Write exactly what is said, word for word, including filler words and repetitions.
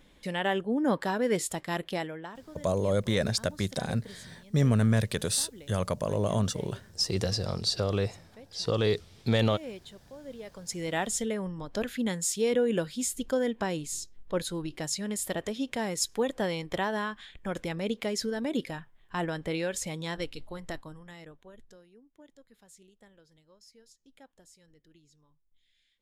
Pallo on jo pienestä pitäen. Millainen merkitys jalkapallolla on sulle? Siitä se on. Se oli, se oli meno. Considerársele un motor financiero y logístico del país. Por su ubicación estratégica es puerta de entrada a Norteamérica y Sudamérica. A lo anterior se añade que cuenta con un aeropuerto y un puerto que facilitan los negocios y captación de turismo.